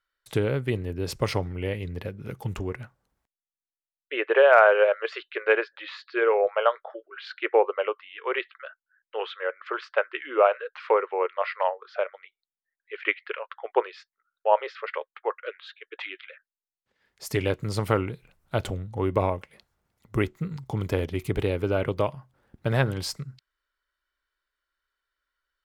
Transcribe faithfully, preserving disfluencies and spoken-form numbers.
støv inne i det sparsommelige innredede kontoret. Videre er musikken deres dyster og melankolsk i både melodi og rytme, noe som gjør den fullstendig uegnet for vår nasjonale seremoni. Vi frykter at komponisten må ha misforstått vårt ønske betydelig. Stillheten som følger er tung og ubehagelig. Britten kommenterer ikke brevet der og da, men hendelsen.